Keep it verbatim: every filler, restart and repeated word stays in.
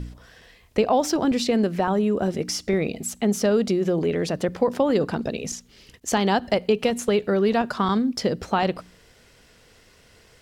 They also understand the value of experience, and so do the leaders at their portfolio companies. Sign up at it gets late early dot com to apply to